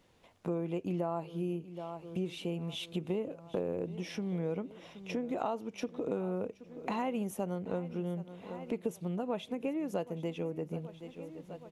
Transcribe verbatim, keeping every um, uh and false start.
böyle ilahi bir şeymiş gibi e, düşünmüyorum. Çünkü az buçuk e, her insanın ömrünün bir kısmında başına geliyor zaten dejavu dediğim.